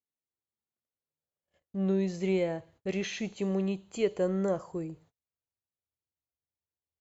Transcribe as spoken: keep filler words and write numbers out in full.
Ну и зря решить иммунитета нахуй